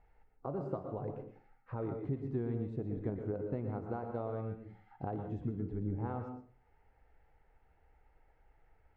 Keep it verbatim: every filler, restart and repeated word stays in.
other stuff like how your kid's doing. You said he was going through that thing. How's that going? Uh, you just moved into a new house.